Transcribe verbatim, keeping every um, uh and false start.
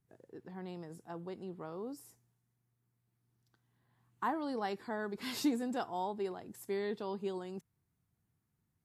her name is uh, Whitney Rose. I really like her because she's into all the like spiritual healing